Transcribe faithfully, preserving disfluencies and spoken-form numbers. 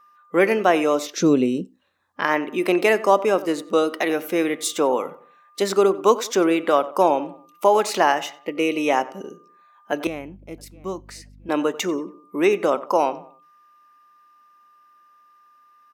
written by yours truly, and you can get a copy of this book at your favorite store. Just go to bookstory.com forward slash the Daily Apple. Again, it's books number two read dot com